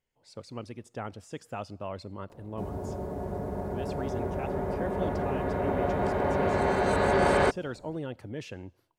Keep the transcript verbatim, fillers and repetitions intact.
So sometimes it gets down to six thousand dollars a month in low months. For this reason, Catherine carefully times any major expenses, considers only on commission